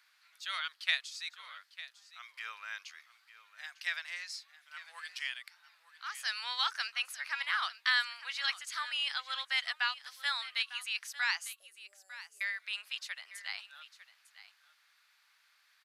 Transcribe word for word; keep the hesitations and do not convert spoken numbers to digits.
Sure, I'm Ketch, Secor. I'm Gil Landry. I'm Kevin Hayes. And I'm Morgan Janik. Awesome. Well, welcome. Thanks for coming out. Um, would you like to tell me a little bit about the film Big Easy Express you're being featured in today?